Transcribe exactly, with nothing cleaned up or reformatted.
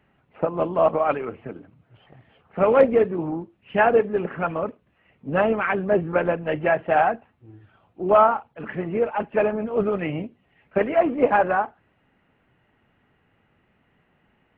صلى الله عليه وسلم، فوجدوه شارب للخمر نايم على المزبلة النجاسات، والخنزير أكل من أذنه. فلأجل هذا